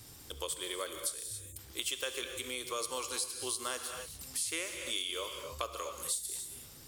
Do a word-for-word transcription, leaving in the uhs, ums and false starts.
после революции, и читатель имеет возможность узнать все ее подробности.